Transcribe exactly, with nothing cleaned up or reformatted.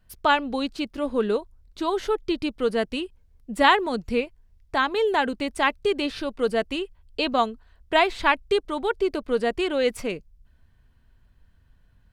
Sperm বৈচিত্র্য হল চৌষট্টিটি প্রজাতি, যার মধ্যে তামিলনাড়ুতে চারটি দেশীয় প্রজাতি এবং প্রায় ষাটটি প্রবর্তিত প্রজাতি রয়েছে।